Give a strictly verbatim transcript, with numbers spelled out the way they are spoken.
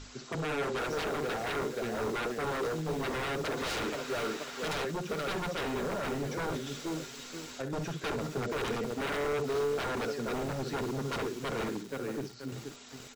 Es como ya se ha logrado, que la verdad es muy buena para hay muchos temas ahí, ¿no? Hay muchos, hay muchos temas, como por ejemplo la relación de la sociedad, me parece terrible, terrible.